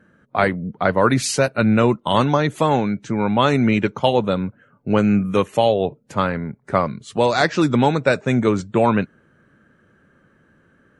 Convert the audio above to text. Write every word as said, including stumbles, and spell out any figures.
I, I've already set a note on my phone to remind me to call them when the fall time comes. Well, actually, the moment that thing goes dormant,